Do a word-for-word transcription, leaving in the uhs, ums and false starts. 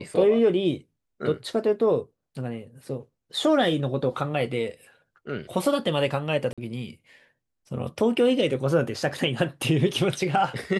というより、どっちかというと、なんかね、そう、将来のことを考えて、うん。子育てまで考えたときに、その、東京以外で子育てしたくないなっていう気持ちが